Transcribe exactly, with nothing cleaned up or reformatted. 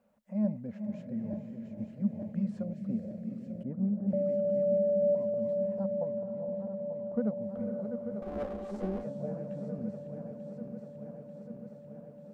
And Mister Steele, if you will be so dear, give me the critical people, see and letter to the